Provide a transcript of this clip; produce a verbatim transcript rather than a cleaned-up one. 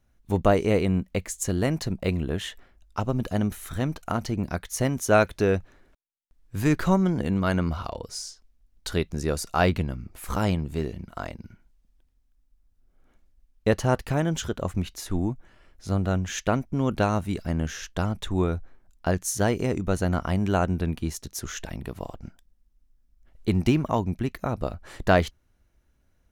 wobei er in exzellentem Englisch, aber mit einem fremdartigen Akzent sagte: »Willkommen in meinem Haus. Treten Sie aus eigenem, freien Willen ein.« Er tat keinen Schritt auf mich zu, sondern stand nur da wie eine Statue, als sei er über seiner einladenden Geste zu Stein geworden. In dem Augenblick aber, da ich